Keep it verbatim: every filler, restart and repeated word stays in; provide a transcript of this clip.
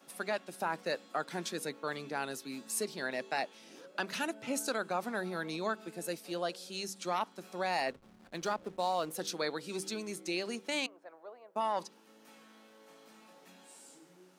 forget the fact that our country is like burning down as we sit here in it, but I'm kind of pissed at our governor here in New York because I feel like he's dropped the thread and dropped the ball in such a way where he was doing these daily things and really involved.